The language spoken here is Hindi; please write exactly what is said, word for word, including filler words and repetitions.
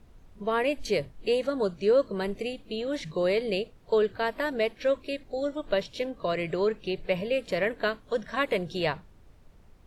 वाणिज्य एवं उद्योग मंत्री पीयूष गोयल ने कोलकाता मेट्रो के पूर्व पश्चिम कॉरिडोर के पहले चरण का उद्घाटन किया।